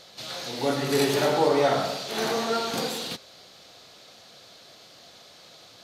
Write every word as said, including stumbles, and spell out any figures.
ubwo ntegereje raporo yawe.